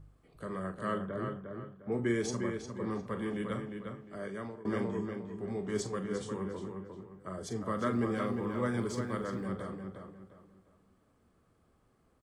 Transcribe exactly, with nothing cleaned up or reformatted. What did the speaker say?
kana kal dal mo be sabat ko non padi lida ay yamoro men ko mo be sabat ya so ah simpa dal men ya ko wanya da simpa dal men dal